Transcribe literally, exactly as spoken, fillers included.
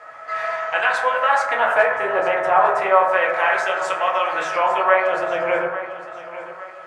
And that's what that's can affect the mentality of uh, Kaiser and some other of the stronger riders in the group.